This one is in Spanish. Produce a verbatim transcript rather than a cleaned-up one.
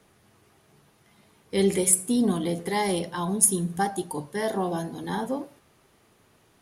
El destino le trae a un simpático perro abandonado.